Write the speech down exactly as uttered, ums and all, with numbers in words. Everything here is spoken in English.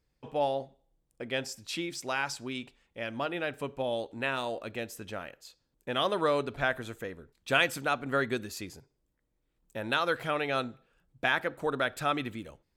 Football against the Chiefs last week and Monday Night Football now against the Giants. And on the road, the Packers are favored. Giants have not been very good this season. And now they're counting on backup quarterback Tommy DeVito.